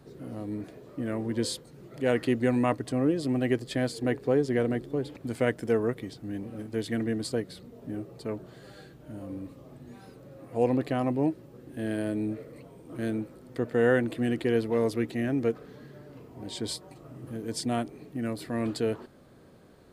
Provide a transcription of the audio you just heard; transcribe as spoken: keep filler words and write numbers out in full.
Um, you know, we just got to keep giving them opportunities, and when they get the chance to make plays, they got to make the plays. The fact that they're rookies, I mean, there's going to be mistakes, you know, so um, hold them accountable and and prepare and communicate as well as we can, but it's just, it's not, you know, thrown to